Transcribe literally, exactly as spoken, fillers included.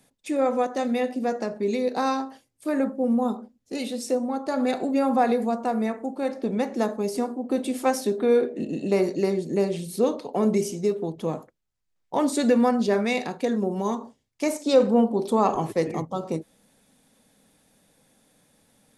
Tu vas voir ta mère qui va t'appeler. Ah, fais-le pour moi. Tu sais, je sais, moi, ta mère. Ou bien on va aller voir ta mère pour qu'elle te mette la pression, pour que tu fasses ce que les, les, les autres ont décidé pour toi. On ne se demande jamais à quel moment, qu'est-ce qui est bon pour toi, en fait, en tant qu'être.